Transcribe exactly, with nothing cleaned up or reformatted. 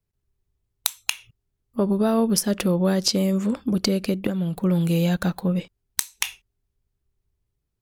Obubaawo busatu obwa kyenvu buteekeddwa mu nkulungo eya Kakobe.